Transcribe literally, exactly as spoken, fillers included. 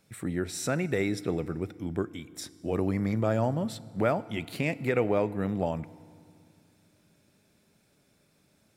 for your sunny days delivered with Uber Eats. What do we mean by almost? Well, you can't get a well-groomed lawn